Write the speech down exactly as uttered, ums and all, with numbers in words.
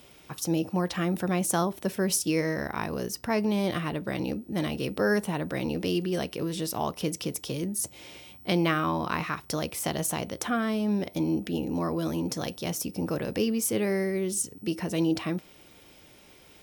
I have to make more time for myself. The first year I was pregnant, I had a brand new, then I gave birth, I had a brand new baby. Like it was just all kids, kids, kids. And now I have to like set aside the time and be more willing to like, yes, you can go to a babysitter's because I need time.